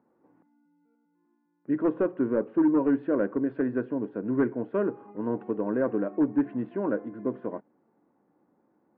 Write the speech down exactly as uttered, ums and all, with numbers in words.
Microsoft veut absolument réussir la commercialisation de sa nouvelle console. On entre dans l'ère de la haute définition, la Xbox sera